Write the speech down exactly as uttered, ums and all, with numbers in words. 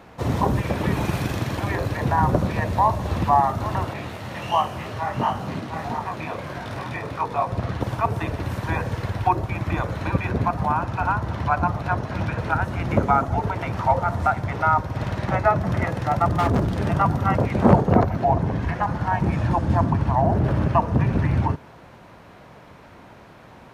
Thông tin Bưu điện Việt Nam Vietpost và các đơn vị liên quan triển khai các các điểm bưu điện cộng đồng cấp tỉnh, huyện, một nghìn điểm bưu điện văn hóa xã và năm trăm thư viện xã trên địa bàn bốn mươi tỉnh khó khăn tại Việt Nam. Thời gian thực hiện là năm năm, từ năm hai nghìn không trăm mười một đến năm hai nghìn không trăm mười sáu. Tổng kinh phí của